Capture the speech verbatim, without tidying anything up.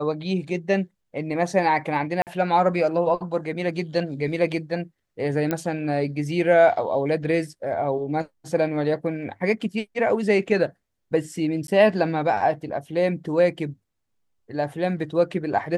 وجيه جدا. ان مثلا كان عندنا افلام عربي الله اكبر جميله جدا جميله جدا، آه، زي مثلا الجزيره او اولاد رزق، آه، او مثلا وليكن حاجات كتيره قوي زي كده. بس من ساعه لما بقت الافلام تواكب الافلام بتواكب الاحداث